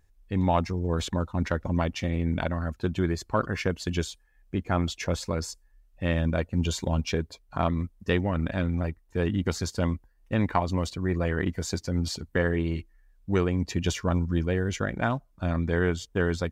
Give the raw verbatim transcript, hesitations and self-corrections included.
a module or a smart contract on my chain. I don't have to do these partnerships. It just becomes trustless, and I can just launch it um, day one. And like the ecosystem in Cosmos, the Relayer ecosystem is very willing to just run relayers right now. Um, there is there is like